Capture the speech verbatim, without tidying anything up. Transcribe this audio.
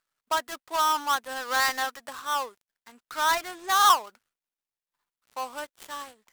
But the poor mother ran out of the house and cried aloud for her child.